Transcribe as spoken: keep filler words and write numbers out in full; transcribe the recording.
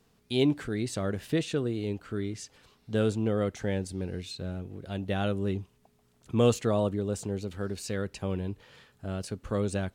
increase, artificially increase those neurotransmitters. Uh, undoubtedly, most or all of your listeners have heard of serotonin. Uh, it's a Prozac